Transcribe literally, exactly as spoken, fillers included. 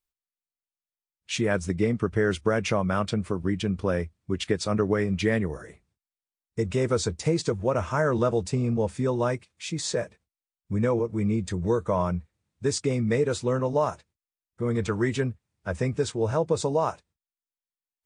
She adds the game prepares Bradshaw Mountain for region play, which gets underway in January. It gave us a taste of what a higher-level team will feel like, she said. We know what we need to work on. This game made us learn a lot. Going into region, I think this will help us a lot.